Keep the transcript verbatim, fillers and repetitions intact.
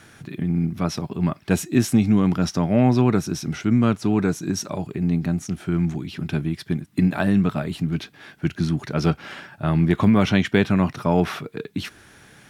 in was auch immer. Das ist nicht nur im Restaurant so, das ist im Schwimmbad so, das ist auch in den ganzen Filmen, wo ich unterwegs bin. In allen Bereichen wird, wird gesucht. Also ähm, wir kommen wahrscheinlich später noch drauf. Ich